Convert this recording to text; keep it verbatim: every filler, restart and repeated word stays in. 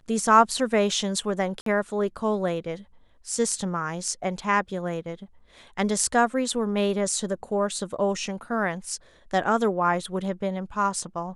These observations were then carefully collated, systemized, and tabulated, and discoveries were made as to the course of ocean currents that otherwise would have been impossible.